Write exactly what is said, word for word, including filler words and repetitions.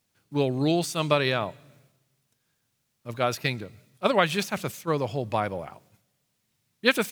will rule somebody out of God's kingdom. Otherwise, you just have to throw the whole Bible out. You have to